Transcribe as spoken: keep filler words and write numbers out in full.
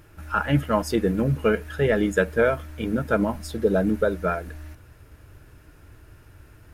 a influencé de nombreux réalisateurs et notamment ceux de la Nouvelle Vague.